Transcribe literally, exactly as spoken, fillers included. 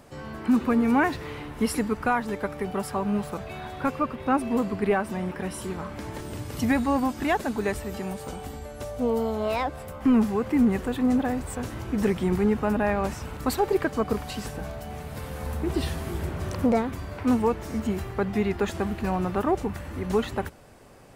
Ну, понимаешь, если бы каждый, как ты, бросал мусор, как вокруг нас было бы грязно и некрасиво. Тебе было бы приятно гулять среди мусора? Нет. Ну вот, и мне тоже не нравится. И другим бы не понравилось. Посмотри, как вокруг чисто. Видишь? Да. Ну вот, иди, подбери то, что выкинула на дорогу, и больше так